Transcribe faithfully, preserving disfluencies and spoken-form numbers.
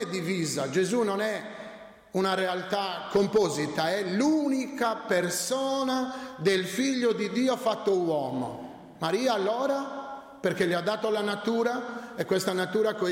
è divisa, Gesù non è una realtà composita, è l'unica persona del Figlio di Dio fatto uomo. Maria allora, perché le ha dato la natura, e questa natura